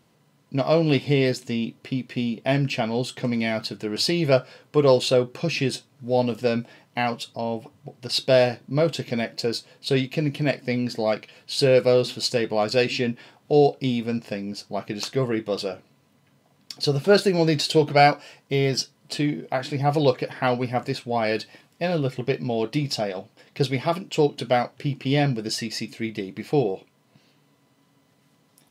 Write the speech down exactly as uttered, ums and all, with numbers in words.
not only hears the P P M channels coming out of the receiver, but also pushes one of them out of the spare motor connectors, so you can connect things like servos for stabilization, or even things like a discovery buzzer. So the first thing we'll need to talk about is to actually have a look at how we have this wired in a little bit more detail, because we haven't talked about P P M with the C C three D before.